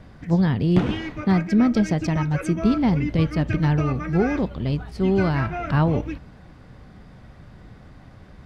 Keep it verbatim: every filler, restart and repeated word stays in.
不雅哩，那今嘛就是叫人们自己人对着边那路不路来做啊搞。